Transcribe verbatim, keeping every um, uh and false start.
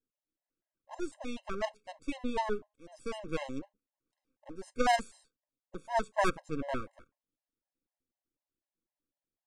This week I'd like to continue in the same vein and discuss the false prophets in America.